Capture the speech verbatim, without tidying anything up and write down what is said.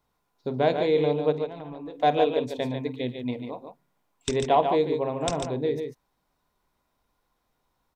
So back வியூவில் வந்து பார்த்தீங்கன்னா நம்ம வந்து பேரலல் கன்ஸ்ட்ரெயின்ட் வந்து கிரியேட் பண்ணியிருக்கோம். இது டாப் வியூக்கு போனோம்னா நமக்கு வந்து